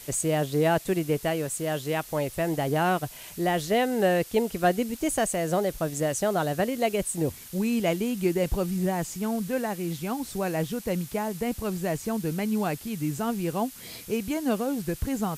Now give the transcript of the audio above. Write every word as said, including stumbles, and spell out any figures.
C H G A, tous les détails au c h g a point f m. D'ailleurs, la GEM, euh, Kim, qui va débuter sa saison d'improvisation dans la vallée de la Gatineau. Oui, la Ligue d'improvisation de la région, soit la Joute amicale d'improvisation de Maniwaki et des environs, est bien heureuse de présenter